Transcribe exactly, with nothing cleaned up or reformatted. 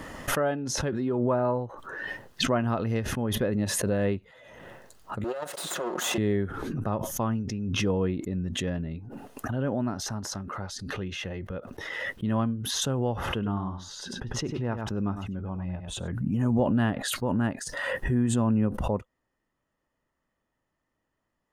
Friends, hope that you're well. It's Ryan Hartley here from Always Better Than Yesterday. I'd love to talk to you about finding joy in the journey. And I don't want that sound to sound crass and cliche, but, you know, I'm so often asked, particularly after the Matthew McConaughey episode, you know, what next? What next? Who's on your podcast?